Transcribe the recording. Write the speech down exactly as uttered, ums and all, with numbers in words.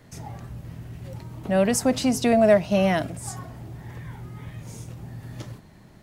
Notice what she's doing with her hands.